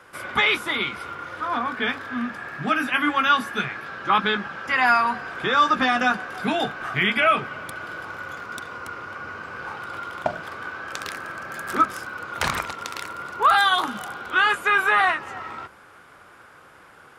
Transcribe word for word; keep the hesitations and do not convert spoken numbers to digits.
Species! Oh, okay. Mm. What does everyone else think? Drop him. Ditto. Kill the panda. Cool. Here you go. Oops. Well, this is it!